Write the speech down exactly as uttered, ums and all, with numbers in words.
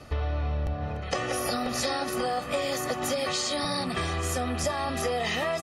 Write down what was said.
Sometimes love is addiction. Sometimes it hurts.